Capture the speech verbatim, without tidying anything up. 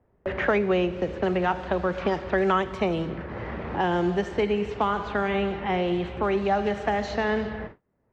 Tree Week that's going to be October tenth through nineteenth. Um, the city's sponsoring a free yoga session.